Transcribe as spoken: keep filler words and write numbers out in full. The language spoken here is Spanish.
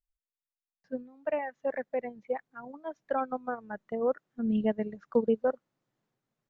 Su nombre hace referencia a una astrónoma amateur amiga del descubridor.